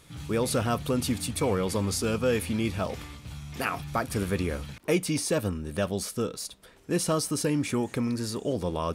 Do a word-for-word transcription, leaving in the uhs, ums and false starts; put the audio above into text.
We also have plenty of tutorials on the server if you need help. Now, back to the video. eighty-seven, The Devil's Thirst. This has the same shortcomings as all the large